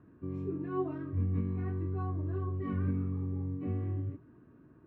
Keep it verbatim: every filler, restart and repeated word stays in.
You know I got to go home now.